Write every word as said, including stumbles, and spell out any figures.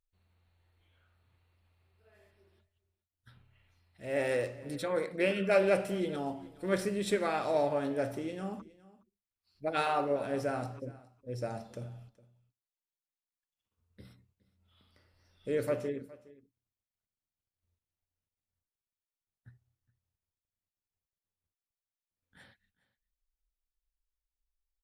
Eh, diciamo che viene dal latino, come si diceva oro in latino? Bravo, esatto, esatto. E io infatti,